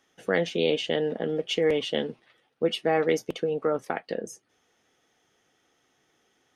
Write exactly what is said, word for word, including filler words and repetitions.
differentiation and maturation, which varies between growth factors.